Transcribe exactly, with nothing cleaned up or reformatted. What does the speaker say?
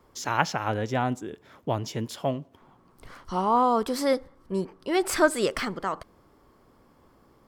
傻傻的这样子往前冲。哦，就是你因为车子也看不到